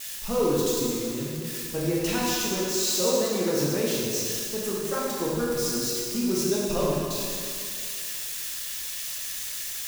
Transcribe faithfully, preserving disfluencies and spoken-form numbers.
opposed to union, but he attached to it so many reservations that for practical purposes he was an opponent.